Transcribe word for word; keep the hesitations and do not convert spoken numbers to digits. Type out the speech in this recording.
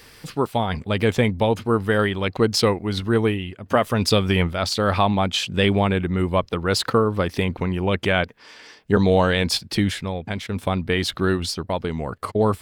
Both were fine. Like, I think both were very liquid. So it was really a preference of the investor, how much they wanted to move up the risk curve. I think when you look at your more institutional pension fund based groups, they're probably more core